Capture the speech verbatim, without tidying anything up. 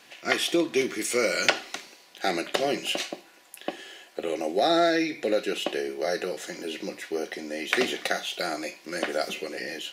I still do prefer hammered coins. I don't know why, but I just do. I don't think there's much work in these. These are cast, aren't they? Maybe that's what it is.